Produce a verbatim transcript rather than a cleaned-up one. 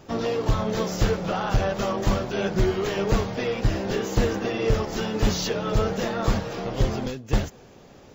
Only one will survive, I wonder who it will be. This is the ultimate showdown, the ultimate death.